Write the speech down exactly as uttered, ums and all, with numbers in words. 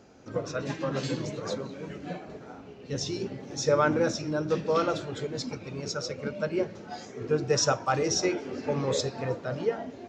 transversal en toda la administración. Y así se van reasignando todas las funciones que tenía esa secretaría. Entonces desaparece como secretaría